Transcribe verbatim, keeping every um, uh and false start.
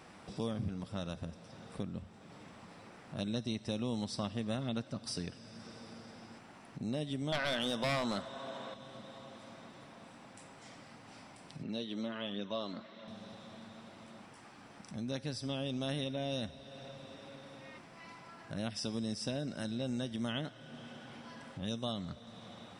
وقوع في المخالفات كله التي تلوم صاحبها على التقصير. نجمع عظامه نجمع عظامه عندك اسماعيل ما هي الآية؟ يحسب الإنسان أن لن نجمع عظامه.